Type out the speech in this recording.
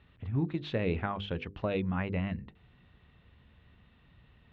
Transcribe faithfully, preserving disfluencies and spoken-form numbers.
And who could say how such a play might end?